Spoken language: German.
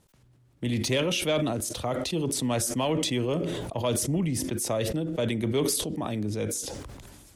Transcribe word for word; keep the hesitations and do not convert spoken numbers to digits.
Militärisch werden als Tragtiere zumeist Maultiere, auch als Mulis bezeichnet, bei den Gebirgstruppen eingesetzt.